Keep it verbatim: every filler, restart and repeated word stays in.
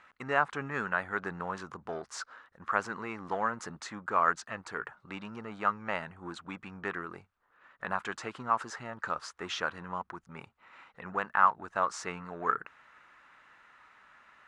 In the afternoon I heard the noise of the bolts, and presently Lawrence and two guards entered, leading in a young man who was weeping bitterly. And after taking off his handcuffs, they shut him up with me, and went out without saying a word.